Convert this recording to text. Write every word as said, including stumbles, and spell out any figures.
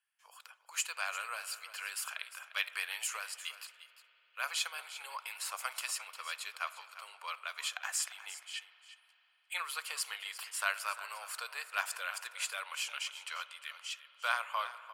پختم. گوشت بره رو از ویترز خریدم ولی برنج رو از لیدل. روش من اینه و انصافا کسی متوجه تفاوت اون با روش اصلی نمیشه. این روزا که اسم لیدل سرزبون افتاده رفته رفته بیشتر ماشیناش اینجا دیده میشه. به هر حال